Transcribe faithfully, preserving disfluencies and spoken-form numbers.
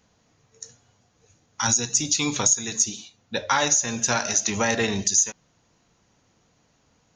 As a teaching facility, the Eye Center is divided into several